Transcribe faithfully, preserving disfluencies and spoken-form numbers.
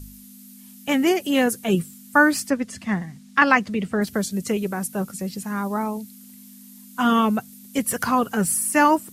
And there is a first of its kind. I like to be the first person to tell you about stuff because that's just how I roll. Um, it's called a self